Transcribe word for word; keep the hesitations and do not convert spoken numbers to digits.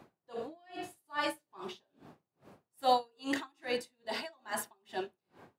the void size function. So in contrary to the halo mass function,